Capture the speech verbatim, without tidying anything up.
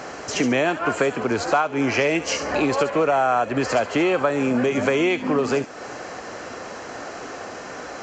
Investimento feito pelo Estado ingente em estrutura administrativa, em veículos, em